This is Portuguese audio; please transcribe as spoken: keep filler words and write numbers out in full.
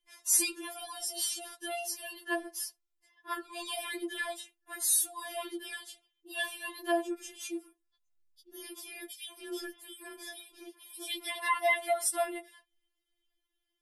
Signalizes três realidades. A minha realidade, a sua realidade e a realidade objetiva. Desde que Deus o tenha, de nada Deus sabe.